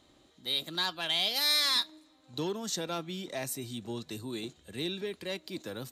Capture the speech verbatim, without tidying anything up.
देखना पड़ेगा। दोनों शराबी ऐसे ही बोलते हुए रेलवे ट्रैक की तरफ